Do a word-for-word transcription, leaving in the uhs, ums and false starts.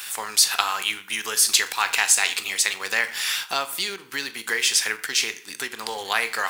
platforms uh, you, you listen to your podcast at. You can hear us anywhere there. Uh, if you would really be gracious, I'd appreciate leaving a little like or a